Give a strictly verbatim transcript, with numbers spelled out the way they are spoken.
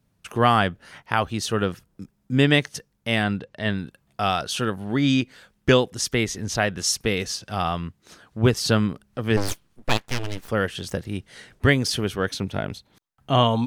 describe how he sort of mimicked and and uh, sort of rebuilt the space inside the space um, with some of his flourishes that he brings to his work sometimes. Um,